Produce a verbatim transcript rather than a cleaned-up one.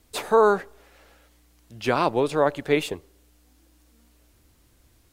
Her job, what was her occupation?